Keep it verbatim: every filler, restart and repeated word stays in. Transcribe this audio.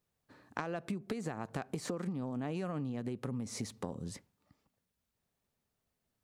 alla più pesata e sorniona ironia dei Promessi Sposi.